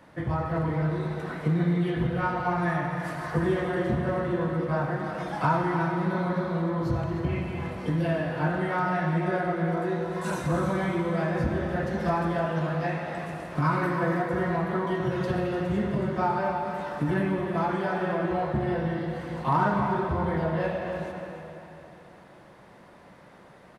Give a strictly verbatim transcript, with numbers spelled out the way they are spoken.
பார்க்கப்படுகிறது. இன்னும் இங்கே பிரதானமான குடியவர்களை சுற்றவட்டி கொண்டிருக்கிறார்கள். ஆகவே நான் இன்னும் மட்டும் உங்களோடு சந்திப்பேன். இந்த அருமையான நிகழ்வு என்பது ஒருமுறை ஒரு அரசியல் கட்சி காரியாலயம் அல்ல. நாங்கள் இந்த இடத்திலே மக்களுடைய பிரச்சனைகளை தீர்ப்பதற்காக இதனை ஒரு காரியாலய வழிபாட்டில் ஆரம்பித்திருக்கிறோம்.